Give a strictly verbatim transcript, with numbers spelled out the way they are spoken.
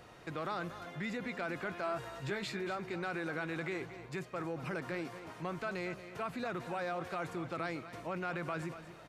के दौरान बीजेपी कार्यकर्ता जय श्री राम के नारे लगाने लगे, जिस पर वो भड़क गईं। ममता ने काफिला रुकवाया और कार से उतर आईं और नारेबाजी